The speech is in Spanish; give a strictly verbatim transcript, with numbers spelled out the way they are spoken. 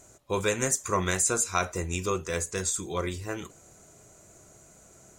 Jóvenes Promesas ha tenido desde su origen